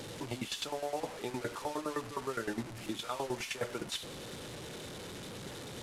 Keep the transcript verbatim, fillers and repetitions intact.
he saw in the corner of the room his old shepherd's